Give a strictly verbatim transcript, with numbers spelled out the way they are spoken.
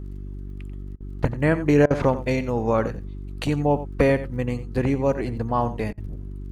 The name derived from Ainu word "Kimmo-Pet" meaning "the river in the mountain".